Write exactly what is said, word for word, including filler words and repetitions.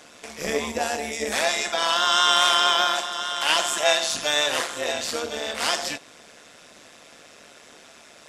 ای دری ای من از عشق شده مجنون